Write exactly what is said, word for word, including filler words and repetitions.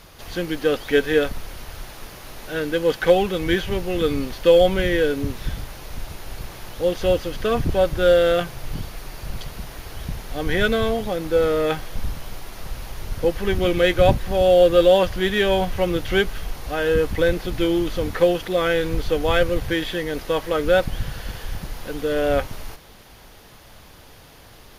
simply just get here. And it was cold and miserable and stormy and all sorts of stuff, but uh, I'm here now, and uh, hopefully we'll make up for the lost video from the trip. I plan to do some coastline survival fishing and stuff like that, and uh,